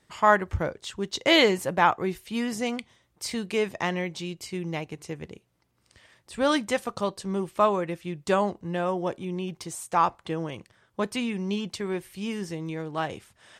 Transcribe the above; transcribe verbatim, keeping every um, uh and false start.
hard approach, which is about refusing to give energy to negativity. It's really difficult to move forward if you don't know what you need to stop doing. What do you need to refuse in your life?